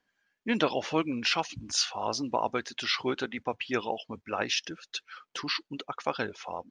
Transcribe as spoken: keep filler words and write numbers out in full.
In den darauffolgenden Schaffensphasen bearbeitete Schröter die Papiere auch mit Bleistift, Tusch und Aquarellfarben.